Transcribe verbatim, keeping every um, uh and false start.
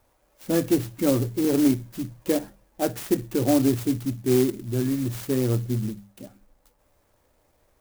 Cinq espions hermétiques accepteront de s'équiper de l'ulcère public.